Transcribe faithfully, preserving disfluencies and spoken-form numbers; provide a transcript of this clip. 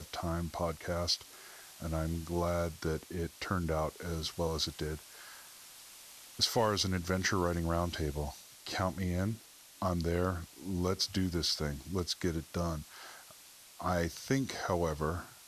Time podcast, and I'm glad that it turned out as well as it did. As far as an adventure writing roundtable, count me in. I'm there. Let's do this thing. Let's get it done. I think, however,